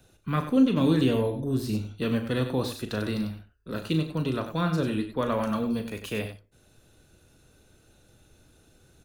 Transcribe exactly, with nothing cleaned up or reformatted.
Makundi mawili ya wauguzi yamepelekwa hospitalini, lakini kundi la kwanza lilikuwa la wanaume pekee.